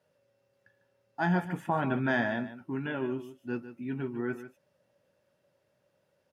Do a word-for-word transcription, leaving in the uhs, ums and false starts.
I have to find a man who knows the universe